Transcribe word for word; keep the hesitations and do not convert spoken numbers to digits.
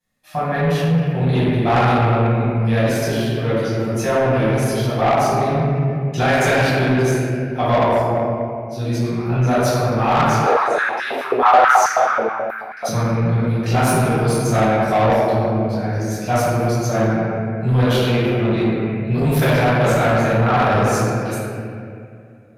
von Menschen, um eben die Wahrnehmung realistisch oder diese Verzerrung realistischer wahrzunehmen. Gleichzeitig gilt es aber auch so diesem Ansatz von Marx, oder dieser Idee von Marx, dass man irgendwie Klassenbewusstsein braucht und äh, dieses Klassenbewusstsein nur entsteht, wenn man eben ein Umfeld hat, was einem sehr nahe ist.